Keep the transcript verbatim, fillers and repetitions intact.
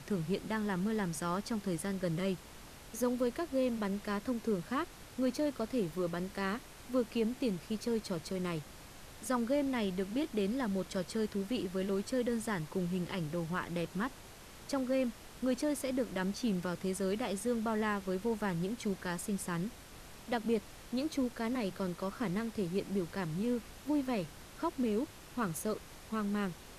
thưởng hiện đang làm mưa làm gió trong thời gian gần đây. Giống với các game bắn cá thông thường khác, người chơi có thể vừa bắn cá, vừa kiếm tiền khi chơi trò chơi này. Dòng game này được biết đến là một trò chơi thú vị với lối chơi đơn giản cùng hình ảnh đồ họa đẹp mắt. Trong game, người chơi sẽ được đắm chìm vào thế giới đại dương bao la với vô vàn những chú cá xinh xắn. Đặc biệt, những chú cá này còn có khả năng thể hiện biểu cảm như vui vẻ, khóc mếu, hoảng sợ, hoang mang.